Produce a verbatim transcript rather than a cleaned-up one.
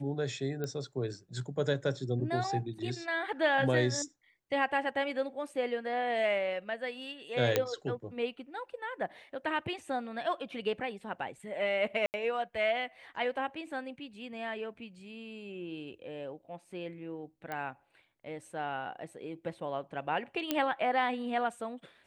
o mundo é cheio dessas coisas. Desculpa até estar te dando Não, conselho que disso, nada. Você mas. você já tá até me dando conselho, né? Mas aí é, É, eu, eu desculpa. meio que. Não, que nada. Eu tava pensando, né? Eu, eu te liguei pra isso, rapaz. É, eu até. Aí eu tava pensando em pedir, né? Aí eu pedi é, o conselho pra essa, essa, o pessoal lá do trabalho, porque em rela- era em relação